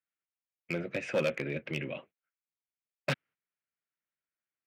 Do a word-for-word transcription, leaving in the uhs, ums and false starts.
難しそうだけどやってみるわ。